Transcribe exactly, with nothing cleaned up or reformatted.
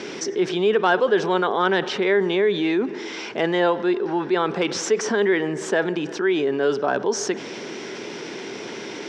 If you need a Bible, there's one on a chair near you, and they'll be, will be on page six hundred seventy-three in those Bibles.